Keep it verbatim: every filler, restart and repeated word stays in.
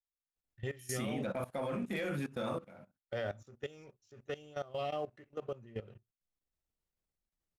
Região. Sim, dá pra ficar o ano inteiro visitando, cara. É, você tem, você tem lá o Pico da Bandeira.